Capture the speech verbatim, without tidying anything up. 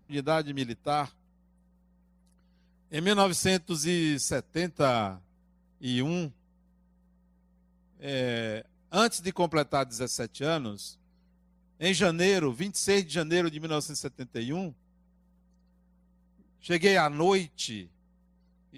idade militar. Em mil novecentos e setenta e um, é, antes de completar dezessete anos, em janeiro, vinte e seis de janeiro de mil novecentos e setenta e um, cheguei à noite